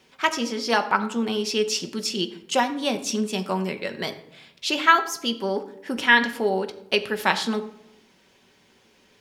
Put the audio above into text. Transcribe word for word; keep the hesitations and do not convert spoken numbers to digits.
它其实是要帮助那一些起不起专业清洁工的人们。She helps people who can't afford a professional